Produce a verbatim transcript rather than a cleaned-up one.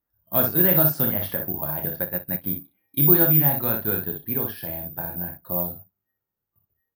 Az öregasszony este puha ágyat vetett neki, ibolyavirággal töltött piros selyempárnákkal.